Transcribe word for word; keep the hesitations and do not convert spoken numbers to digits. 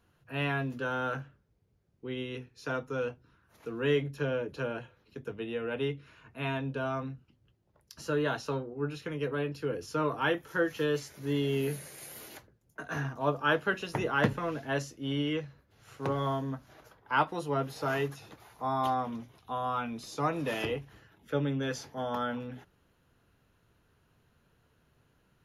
and uh, we set up the the rig to to get the video ready. And um, so yeah, so we're just gonna get right into it. So I purchased the I purchased the iPhone S E from Apple's website um, on Sunday. Filming this on